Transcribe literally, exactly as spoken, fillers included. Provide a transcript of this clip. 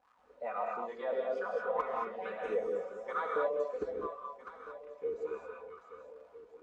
And I'll see you again shortly. Thank you. Good night, guys.